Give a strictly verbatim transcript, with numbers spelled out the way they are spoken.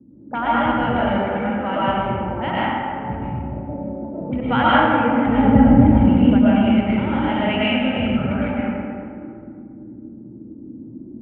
பால்